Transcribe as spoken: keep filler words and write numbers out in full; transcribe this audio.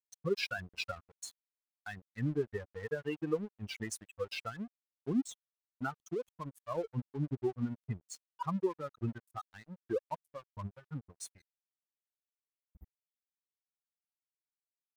Holstein gestartet. Ein Ende der Bäderregelung in Schleswig-Holstein und nach Tod von Frau und ungeborenem Kind. Hamburger gründet Verein für Opfer von Behandlungsfehlern.